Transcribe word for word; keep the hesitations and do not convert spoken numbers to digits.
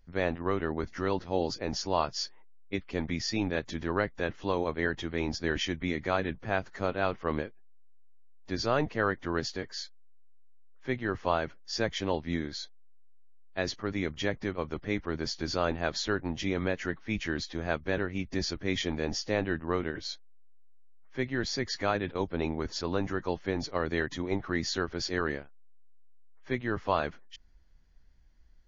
vanned rotor with drilled holes and slots, it can be seen that to direct that flow of air to vanes there should be a guided path cut out from it. Design characteristics. Figure five, Sectional views. As per the objective of the paper, this design have certain geometric features to have better heat dissipation than standard rotors. Figure six, Guided opening with cylindrical fins are there to increase surface area. Figure five.